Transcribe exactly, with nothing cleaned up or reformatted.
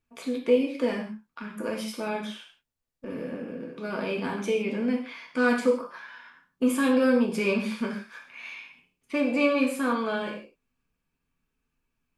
Tatil değil de arkadaşlar eee, la eğlence yerine daha çok insan görmeyeceğim, sevdiğim insanla